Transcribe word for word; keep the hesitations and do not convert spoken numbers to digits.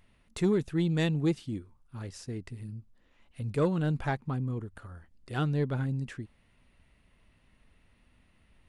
Two or three men with you, I say to him, and go and unpack my motor car, down there behind the tree.